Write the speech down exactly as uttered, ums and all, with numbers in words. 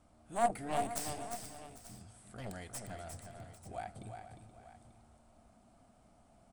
Oh, great. The frame rate's kind of wacky.